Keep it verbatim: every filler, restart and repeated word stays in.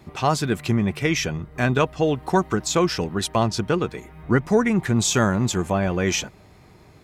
positive communication, and uphold corporate social responsibility. Reporting concerns or violations